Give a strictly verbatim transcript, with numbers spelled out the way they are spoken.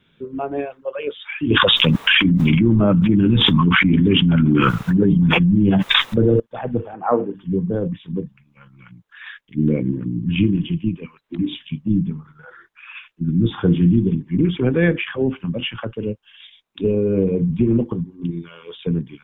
معناها غير صحية، خاصة في اليوم بدينا نسمع في اللجنة اللجنة العلمية بدأت تتحدث عن عودة الوباء بسبب الجيل الجديد أو الفيروس الجديد أو النسخة الجديدة للفيروس، وهذا باش يخوفنا برشا خاطر بدينا نقرب من السنة دي.